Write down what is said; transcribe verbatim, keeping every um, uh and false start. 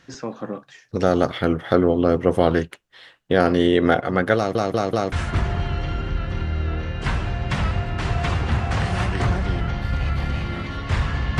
لسه ما اتخرجتش. لا لا، حلو حلو والله، برافو عليك. يعني ما- مجال على